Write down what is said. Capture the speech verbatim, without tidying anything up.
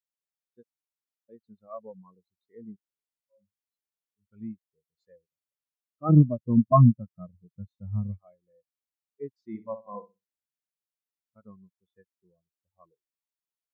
itsensä avomaalliseksi elinkeinotoiminnaksi, jonka liikkeitä seurata. Karvaton pantakarhu tässä harhailee, etsii vapautta kadonnutta seksuaalista halua.